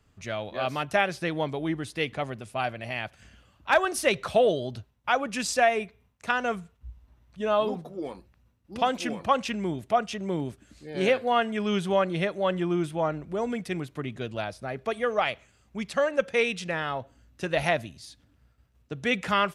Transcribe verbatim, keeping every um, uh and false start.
Joe. Yes. Uh, Montana State won, but Weber State covered the five and a half. I wouldn't say cold. I would just say kind of, you know, lukewarm. Punch and punch and move, punch and move. Yeah. You hit one, you lose one. You hit one, you lose one. Wilmington was pretty good last night, but you're right. We turn the page now to the heavies, the big conference.